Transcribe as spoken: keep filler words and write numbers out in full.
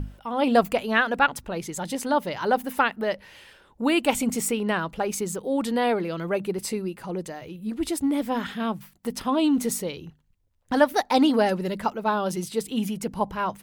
I love getting out and about to places. I just love it. I love the fact that we're getting to see now places that ordinarily on a regular two-week holiday you would just never have the time to see. I love that anywhere within a couple of hours is just easy to pop out